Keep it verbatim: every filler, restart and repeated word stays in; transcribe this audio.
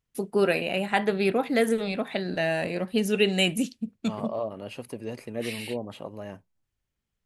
في الكورة يعني أي حد بيروح لازم يروح ال... يروح يزور النادي. اه اه، انا شفت فيديوهات للنادي من جوه ما شاء الله يعني.